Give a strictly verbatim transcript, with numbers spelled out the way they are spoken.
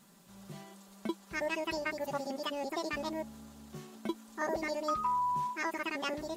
아우라는 사이가 비구즈 거리 인기가는 리터베리 담배무 어우리 마이루미 아오서가 사람 나운기를